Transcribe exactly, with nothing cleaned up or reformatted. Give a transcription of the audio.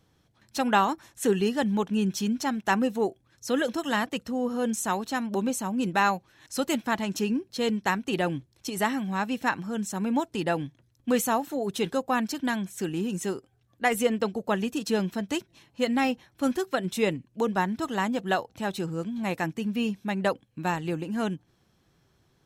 Trong đó, xử lý gần một nghìn chín trăm tám mươi vụ, số lượng thuốc lá tịch thu hơn sáu trăm bốn mươi sáu nghìn bao, số tiền phạt hành chính trên tám tỷ đồng, trị giá hàng hóa vi phạm hơn sáu mươi mốt tỷ đồng, mười sáu vụ chuyển cơ quan chức năng xử lý hình sự. Đại diện Tổng cục Quản lý Thị trường phân tích, hiện nay phương thức vận chuyển, buôn bán thuốc lá nhập lậu theo chiều hướng ngày càng tinh vi, manh động và liều lĩnh hơn.